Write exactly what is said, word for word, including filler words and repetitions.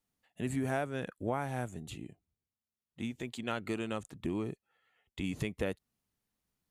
And if you haven't, why haven't you? Do you think you're not good enough to do it? Do you think that